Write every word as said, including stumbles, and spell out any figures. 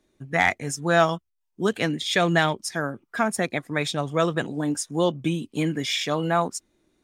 that as well. Look in the show notes. Her contact information, those relevant links will be in the show notes.